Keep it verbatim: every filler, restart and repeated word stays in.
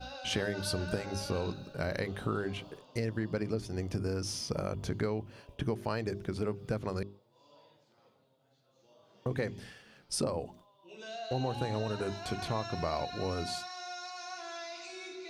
sharing some things. So I encourage everybody listening to this uh, to go to go find it, because it'll definitely. Okay, so one more thing I wanted to, to talk about was